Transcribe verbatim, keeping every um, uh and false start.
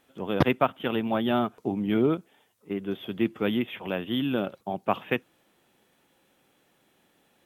de répartir les moyens au mieux et de se déployer sur la ville en parfaite